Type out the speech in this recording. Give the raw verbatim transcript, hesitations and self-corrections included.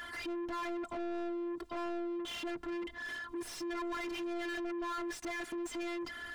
Riding by an old, old shepherd, with Snow White hanging on the long staff in his hand.